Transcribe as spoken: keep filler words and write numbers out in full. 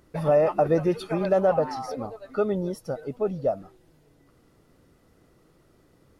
Vray avait détruit l'anabaptisme, communiste et polygame.